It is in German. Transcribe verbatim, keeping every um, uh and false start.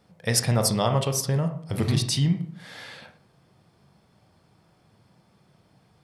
Er ist kein Nationalmannschaftstrainer, wirklich mhm. Team.